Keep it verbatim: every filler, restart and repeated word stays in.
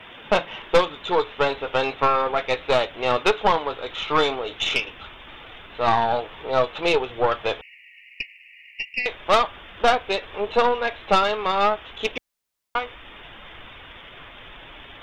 those are too expensive, and for, like I said, you know, this one was extremely cheap. So, you know, to me it was worth it. Well, that's it. Until next time, uh, keep your eye.